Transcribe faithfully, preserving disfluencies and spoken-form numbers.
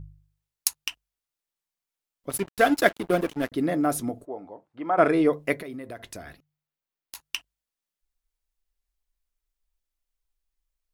Osiptal cha kidonjo to nyaka ine nas mokwongo, gi mar ariyo eka ine daktari.